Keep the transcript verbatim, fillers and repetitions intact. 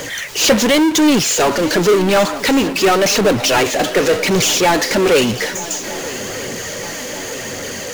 Llyfryn dwyieithog yn cyflwyno cynigion y Llywodraeth ar gyfer Cynulliad Cymreig.